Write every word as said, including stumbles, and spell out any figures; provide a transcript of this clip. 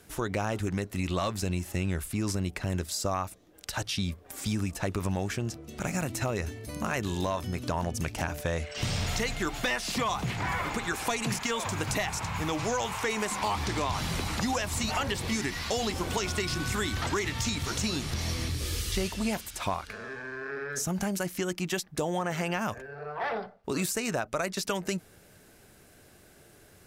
For a guy to admit that he loves anything or feels any kind of soft, touchy, feely type of emotions. But I gotta tell you, I love McDonald's McCafe. Take your best shot and put your fighting skills to the test in the world-famous Octagon. U F C Undisputed, only for PlayStation three, rated T for teen. Jake, we have to talk. Sometimes I feel like you just don't want to hang out. Well, you say that, but I just don't think...